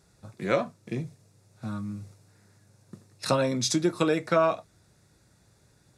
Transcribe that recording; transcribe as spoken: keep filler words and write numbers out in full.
Ja, ich. Ähm, ich habe einen Studienkollegen,